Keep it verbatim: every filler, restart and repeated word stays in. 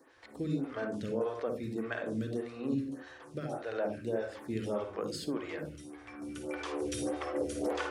كل من تورط في دماء المدنيين بعد الأحداث في غرب سوريا.